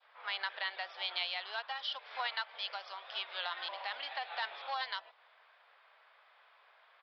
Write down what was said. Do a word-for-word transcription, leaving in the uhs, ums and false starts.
Mai nap rendezvényei, előadások folynak, még azon kívül, amit említettem, holnap